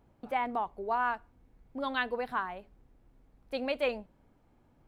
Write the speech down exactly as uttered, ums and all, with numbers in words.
แจนบอกกูว่ามึงเอางานกูไปขายจริงไม่จริง